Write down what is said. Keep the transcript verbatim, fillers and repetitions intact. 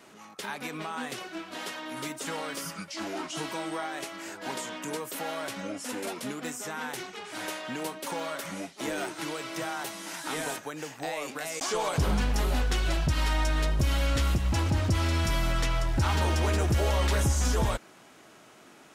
I get mine, you get yours. Who gon' ride? What you do it for? New design, new accord. Yeah, do or die. I'm yeah. gon' win the war. Ay, rest assured. I'ma win the war. Rest assured.